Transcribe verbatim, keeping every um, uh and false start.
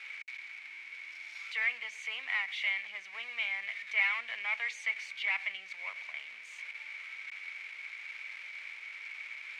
During this same action, his wingman downed another six Japanese warplanes.